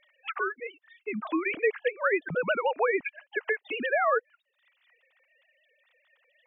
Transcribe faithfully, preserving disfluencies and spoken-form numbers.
scrutiny, including Nixon raising the minimum wage to fifteen an hour.